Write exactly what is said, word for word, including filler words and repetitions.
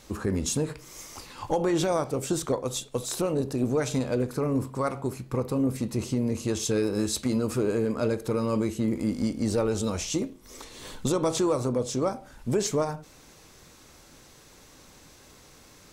chemicznych. Obejrzała to wszystko od, od strony tych właśnie elektronów, kwarków i protonów i tych innych jeszcze spinów elektronowych i, i, i zależności. Zobaczyła, zobaczyła, wyszła